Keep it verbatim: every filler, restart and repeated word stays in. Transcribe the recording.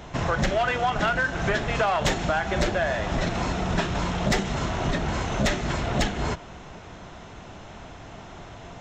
for two thousand one hundred fifty dollars back in the day.